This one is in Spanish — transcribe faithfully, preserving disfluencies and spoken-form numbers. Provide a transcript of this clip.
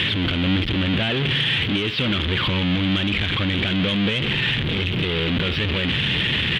Es un candombe instrumental y eso nos dejó muy manijas con el candombe, este, entonces bueno,